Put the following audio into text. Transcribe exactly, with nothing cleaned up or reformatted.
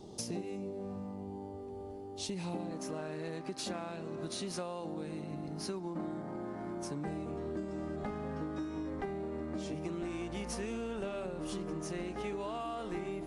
See, she hides like a child, but she's always a woman to me. She can lead you to love, she can take you or leave.